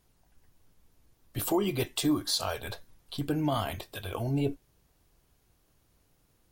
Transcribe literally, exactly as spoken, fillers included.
Before you get too excited, keep in mind that it only